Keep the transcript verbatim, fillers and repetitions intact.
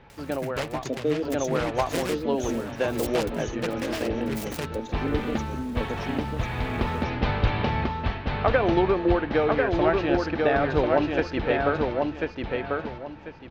This is gonna wear a lot more, this is gonna wear a lot more slowly than the wood as you're doing this animation. I've got a little bit more to go here, so I'm actually gonna skip down to a one fifty paper.